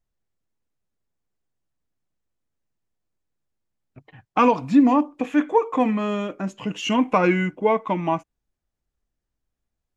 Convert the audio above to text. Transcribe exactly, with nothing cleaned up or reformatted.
Alors, dis-moi, t'as fait quoi comme euh, instruction? T'as eu quoi comme master?